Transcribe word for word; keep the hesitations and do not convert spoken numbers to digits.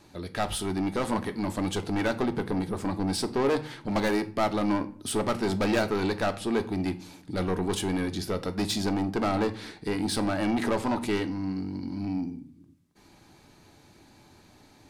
alle capsule di microfono, che non fanno certo miracoli perché è un microfono a condensatore, o magari parlano sulla parte sbagliata delle capsule, quindi la loro voce viene registrata decisamente male, e insomma è un microfono che mh,